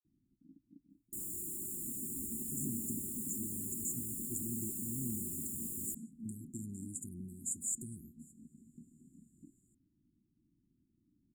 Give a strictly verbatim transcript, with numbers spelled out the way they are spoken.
Not being used on a massive scale.